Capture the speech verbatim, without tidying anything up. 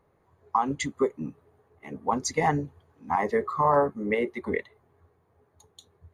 On to Britain, and once again neither car made the grid.